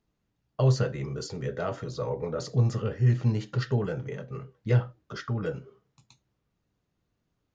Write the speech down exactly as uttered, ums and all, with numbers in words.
Außerdem müssen wir dafür sorgen, dass unsere Hilfen nicht gestohlen werden. Ja, gestohlen!